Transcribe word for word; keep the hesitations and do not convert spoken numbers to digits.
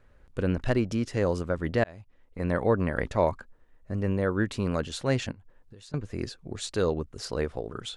but in the petty details of every day, in their ordinary talk, and in their routine legislation, their sympathies were still with the slaveholders.